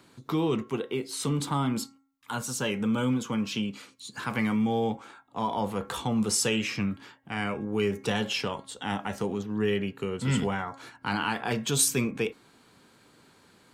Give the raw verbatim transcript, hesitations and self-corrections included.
good, but it's sometimes, as I say, the moments when she's having a more of a conversation uh, with Deadshot, uh, I thought was really good mm. as well. And I, I just think that